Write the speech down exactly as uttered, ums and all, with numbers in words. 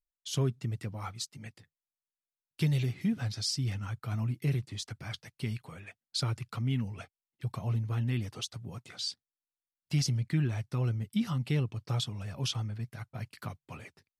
soittimet ja vahvistimet. Kenelle hyvänsä siihen aikaan oli erityistä päästä keikoille, saatikka minulle, joka olin vain neljätoistavuotias. Tiesimme kyllä, että olemme ihan kelpo tasolla ja osaamme vetää kaikki kappaleet.